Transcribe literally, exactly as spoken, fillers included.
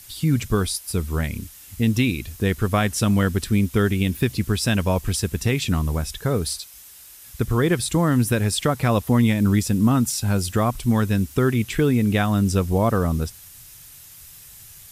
huge bursts of rain. Indeed, they provide somewhere between thirty and fifty percent of all precipitation on the West Coast. The parade of storms that has struck California in recent months has dropped more than thirty trillion gallons of water on the